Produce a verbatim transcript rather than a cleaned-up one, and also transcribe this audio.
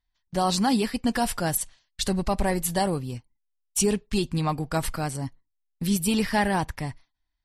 Должна ехать на Кавказ, чтобы поправить здоровье. Терпеть не могу Кавказа. Везде лихорадка.